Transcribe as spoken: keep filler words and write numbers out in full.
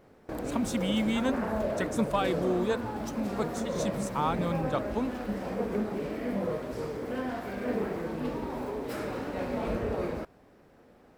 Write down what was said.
삼십이 위는 잭슨 파이브의 천구백칠십사 년 작품